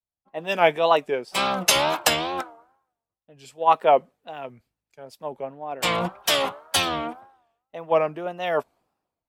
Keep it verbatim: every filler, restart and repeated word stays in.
And then I go like this. And just walk up, um, kind of smoke on water. And what I'm doing there